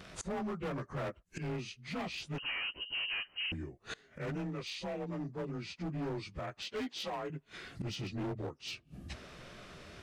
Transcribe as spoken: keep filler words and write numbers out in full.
former Democrat, is just the you. And in the Solomon Brothers Studios back stateside, this is Neal Boortz.